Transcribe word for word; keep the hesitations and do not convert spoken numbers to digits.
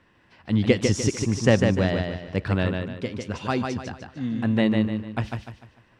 And you get to six and seven where they're kind of getting to the height of that. Mm. And then I, I,